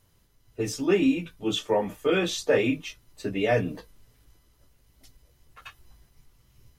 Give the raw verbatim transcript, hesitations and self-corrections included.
His lead was from first stage to the end.